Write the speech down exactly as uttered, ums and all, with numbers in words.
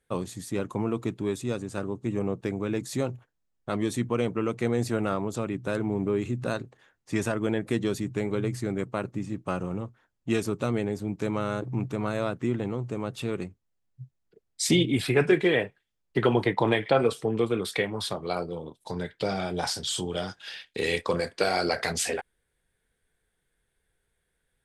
o existir como lo que tú decías, es algo que yo no tengo elección. En cambio, sí, por ejemplo, lo que mencionábamos ahorita del mundo digital, sí es algo en el que yo sí tengo elección de participar o no. Y eso también es un tema, un tema debatible, ¿no? Un tema chévere. Sí, y fíjate que, que como que conecta los puntos de los que hemos hablado, conecta la censura, eh, conecta la cancelación